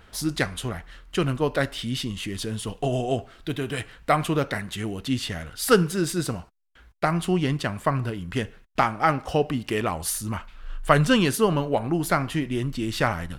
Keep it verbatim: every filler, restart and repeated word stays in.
师讲出来，就能够再提醒学生说，哦哦哦，对对对，当初的感觉我记起来了，甚至是什么，当初演讲放的影片档案 copy 给老师嘛，反正也是我们网络上去连结下来的，